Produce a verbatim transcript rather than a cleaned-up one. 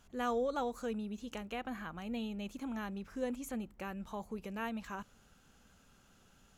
แล้วเราเคยมีวิธีการแก้ปัญหาไหมในในที่ทำงานมีเพื่อนที่สนิทกันพอคุยกันได้ไหมคะ